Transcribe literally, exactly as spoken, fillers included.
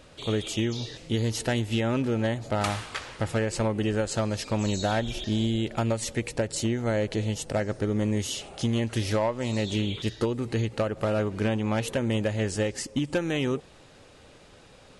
coletivo, e a gente está enviando, né, para para fazer essa mobilização nas comunidades, e a nossa expectativa é que a gente traga pelo menos quinhentos jovens, né, de, de todo o território para Lago Grande, mas também da Resex e também outros.